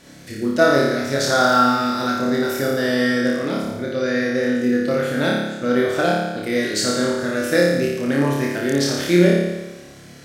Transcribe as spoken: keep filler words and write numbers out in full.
Dificultades gracias a, a la coordinación de, del CONAF, en concreto de, del director regional, Rodrigo Jara, al que se lo tenemos que agradecer. Disponemos de camiones aljibe